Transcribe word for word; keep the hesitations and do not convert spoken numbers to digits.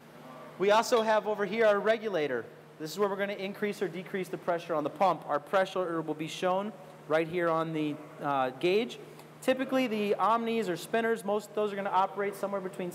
We also have over here our regulator. This is where we're going to increase or decrease the pressure on the pump. Our pressure will be shown right here on the uh, gauge. Typically, the Omnis or spinners, most of those are going to operate somewhere between